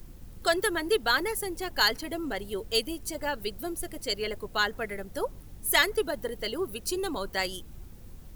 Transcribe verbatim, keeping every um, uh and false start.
కొంతమంది బాణాసంచా కాల్చడం మరియు యథేచ్ఛగా విధ్వంసక చర్యలకు పాల్పడడంతో శాంతిభద్రతలు విచ్ఛిన్నమవుతాయి.